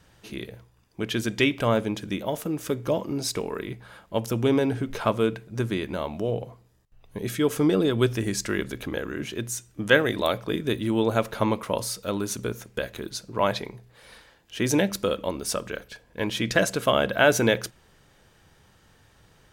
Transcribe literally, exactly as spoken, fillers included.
here, which is a deep dive into the often forgotten story of the women who covered the Vietnam War. If you're familiar with the history of the Khmer Rouge, it's very likely that you will have come across Elizabeth Becker's writing. She's an expert on the subject, and she testified as an expert